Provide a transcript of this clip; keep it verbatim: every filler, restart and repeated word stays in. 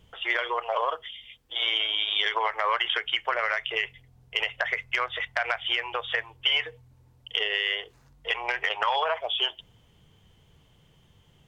recibir al gobernador, y el gobernador y su equipo, la verdad que en esta gestión se están haciendo sentir eh, en, en obras, ¿no es cierto?,